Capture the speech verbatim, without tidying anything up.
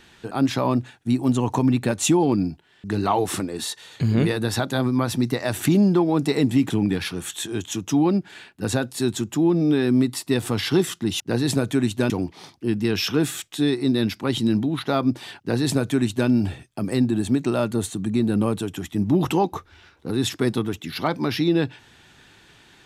anschauen, wie unsere Kommunikation gelaufen ist. Mhm. Ja, das hat dann was mit der Erfindung und der Entwicklung der Schrift äh, zu tun. Das hat äh, zu tun äh, mit der Verschriftlichung. Das ist natürlich dann äh, der Schrift äh, in entsprechenden Buchstaben. Das ist natürlich dann am Ende des Mittelalters, zu Beginn der Neuzeit durch den Buchdruck. Das ist später durch die Schreibmaschine.